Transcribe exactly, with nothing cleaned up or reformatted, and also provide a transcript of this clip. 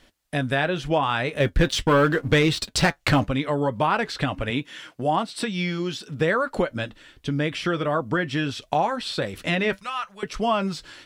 And that is why a Pittsburgh-based tech company, a robotics company, wants to use their equipment to make sure that our bridges are safe. And if not, which ones